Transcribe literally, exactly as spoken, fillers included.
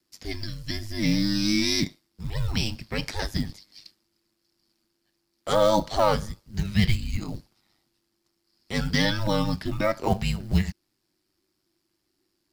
It's time to visit Moonmink, my cousin. I'll pause the video. And then when we come back, I'll be with